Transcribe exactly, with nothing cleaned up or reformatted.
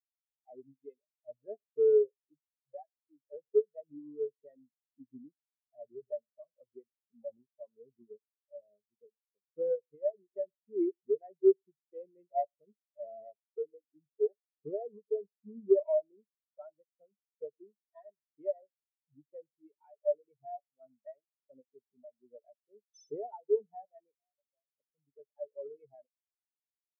immediate address. So if that is okay, then you can easily add your bank account or get money from your Google. Uh, Google. So here you can see when I go to payment options, uh, payment info, here you can see your earnings, transactions, settings, and here you can see I already have one bank connected to my Google account. Here I don't have any other bank option because I already have